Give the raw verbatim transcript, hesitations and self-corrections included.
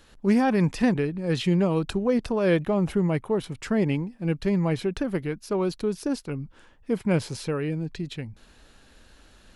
We had intended, as you know, to wait till I had gone through my course of training and obtained my certificate so as to assist him, if necessary, in the teaching.